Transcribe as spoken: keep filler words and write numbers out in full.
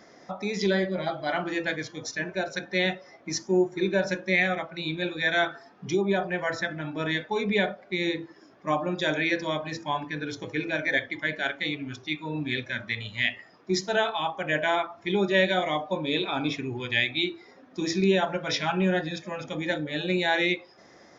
आप तीस जुलाई को रात बारह बजे तक इसको एक्सटेंड कर सकते हैं, इसको फिल कर सकते हैं और अपनी ईमेल वगैरह जो भी आपने व्हाट्सएप नंबर या कोई भी आपके प्रॉब्लम चल रही है तो आपने इस फॉर्म के अंदर इसको फिल करके रेक्टिफाई करके यूनिवर्सिटी को मेल कर देनी है। तो इस तरह आपका डाटा फिल हो जाएगा और आपको मेल आनी शुरू हो जाएगी। तो इसलिए आपने परेशान नहीं होना। जिन स्टूडेंट्स को अभी तक मेल नहीं आ रही